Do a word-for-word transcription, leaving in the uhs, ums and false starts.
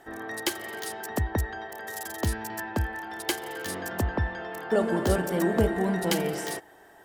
locutor t v punto es